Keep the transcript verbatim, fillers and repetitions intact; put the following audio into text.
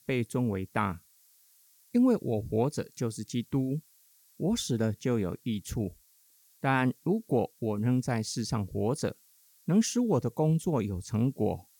被尊为大。因为我活着就是基督，我死了就有益处。但如果我仍在世上活着，能使我的工作有成果，